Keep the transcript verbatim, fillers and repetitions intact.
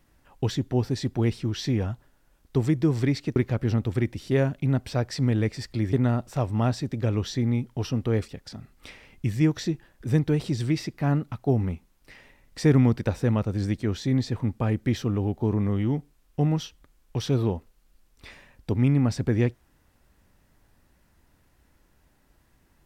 Ως υπόθεση που έχει ουσία, το βίντεο βρίσκεται πριν κάποιος να το βρει τυχαία ή να ψάξει με λέξεις κλειδί και να θαυμάσει την καλοσύνη όσων το έφτιαξαν. Η δίωξη δεν το έχει σβήσει καν ακόμη. Ξέρουμε ότι τα θέματα της δικαιοσύνης έχουν πάει πίσω λόγω κορονοϊού, όμως ως εδώ. Το μήνυμα σε παιδιά